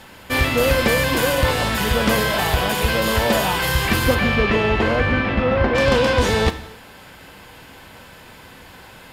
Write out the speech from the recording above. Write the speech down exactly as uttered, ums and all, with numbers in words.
Give the Lord, give the Lord.